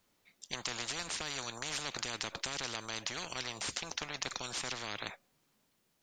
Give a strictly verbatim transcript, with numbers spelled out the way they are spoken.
Inteligența e un mijloc de adaptare la mediu al instinctului de conservare.